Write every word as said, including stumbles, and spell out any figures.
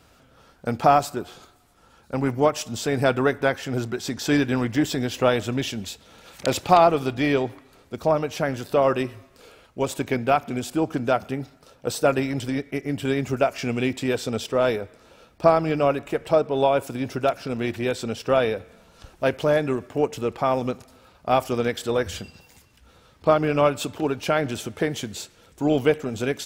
and passed it. And we've watched and seen how direct action has succeeded in reducing Australia's emissions. As part of the deal, the Climate Change Authority was to conduct, and is still conducting, a study into the, into the introduction of an E T S in Australia. Palmer United kept hope alive for the introduction of E T S in Australia. They plan to report to the Parliament after the next election. Palmer United supported changes for pensions for all veterans and ex